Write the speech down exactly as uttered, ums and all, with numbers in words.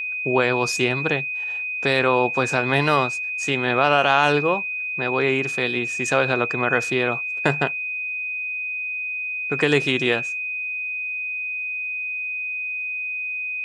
huevo siempre, pero pues al menos si me va a dar algo, me voy a ir feliz, si sabes a lo que me refiero. ¿Tú qué elegirías?